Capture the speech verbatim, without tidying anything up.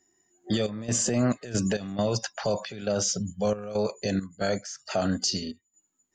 Wyomissing is the most populous borough in Berks County.